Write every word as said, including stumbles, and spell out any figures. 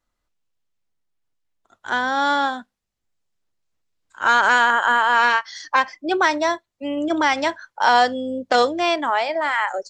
À. À, à, à, à, à. À, nhưng mà nhá, ừ, nhưng mà nhá, ờ, tớ nghe nói là ở